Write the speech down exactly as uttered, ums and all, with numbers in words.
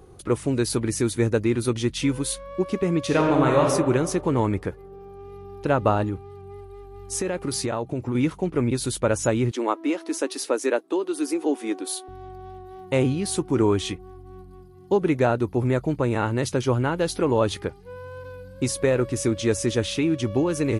profundas sobre seus verdadeiros objetivos, o que permitirá uma maior segurança econômica. Trabalho. Será crucial concluir compromissos para sair de um aperto e satisfazer a todos os envolvidos. É isso por hoje. Obrigado por me acompanhar nesta jornada astrológica. Espero que seu dia seja cheio de boas energias.